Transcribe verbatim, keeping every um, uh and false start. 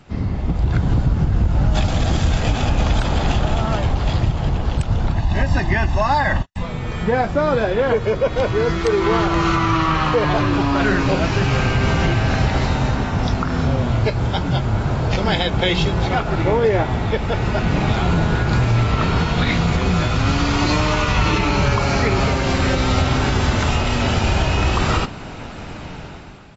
It's a good flyer. Yeah, I saw that, yeah. That's pretty wild. Somebody had patience. Oh, yeah.